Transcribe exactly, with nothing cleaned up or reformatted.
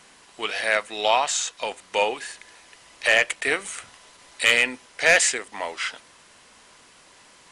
will have loss of both active and passive motion.